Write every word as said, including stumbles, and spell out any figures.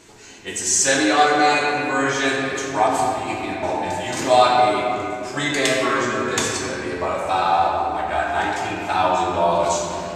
It's a semi-automatic conversion. It's roughly, you know, if you've got a pre-band version of this, it's going to be about a thousand, oh my God, nineteen thousand dollars.